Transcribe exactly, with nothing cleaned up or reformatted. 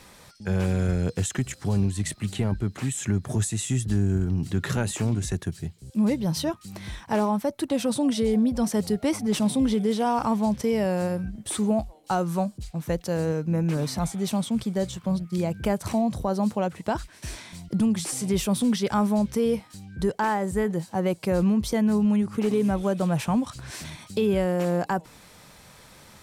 Euh, est-ce que tu pourrais nous expliquer un peu plus le processus de, de création de cette E P ? Oui, bien sûr. Alors en fait, toutes les chansons que j'ai mises dans cette E P, c'est des chansons que j'ai déjà inventées euh, souvent avant. En fait, euh, même c'est, c'est des chansons qui datent, je pense, d'il y a quatre ans, trois ans pour la plupart. Donc c'est des chansons que j'ai inventées de A à Z avec euh, mon piano, mon ukulélé, ma voix dans ma chambre. Et euh, après